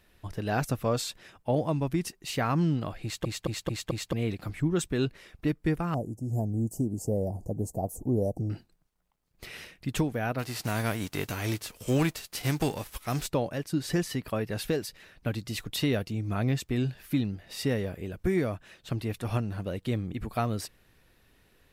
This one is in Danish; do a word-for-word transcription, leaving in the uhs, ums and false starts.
The Last of Us, og om hvorvidt charmen og historiske computerspil bliver bevaret i de her nye tv-serier, der bliver skabt ud af dem. De to værter, de snakker i et dejligt, roligt tempo og fremstår altid selvsikre i deres felt, når de diskuterer de mange spil, film, serier eller bøger, som de efterhånden har været igennem i programmet.